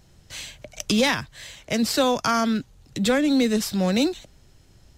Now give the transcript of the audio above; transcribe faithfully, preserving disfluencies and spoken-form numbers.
Yeah. And so um, joining me this morning